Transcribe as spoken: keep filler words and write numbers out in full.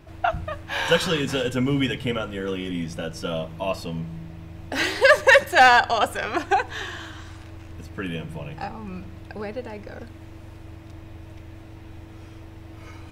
It's actually it's a it's a movie that came out in the early eighties. That's uh, awesome. That's uh, awesome. It's pretty damn funny. Um, where did I go?